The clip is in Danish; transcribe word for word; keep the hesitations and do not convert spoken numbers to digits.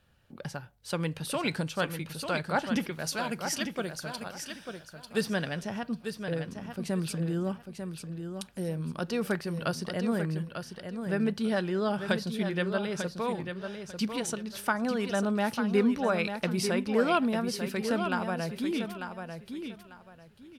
altså, som en personlig kontrolfreak forstår jeg godt, at det kan være svært at give slip på det kontrol, hvis man er vant til at have den, hvis man er vant til at have for eksempel som leder, for eksempel som leder. Øhm, og det er jo for eksempel også et andet emne. Hvad med de her ledere, højst sandsynligt dem, der læser bogen, de bliver så lidt fanget i et eller andet mærkeligt limbo af, at vi så ikke leder mere, hvis vi for eksempel arbejder agilt.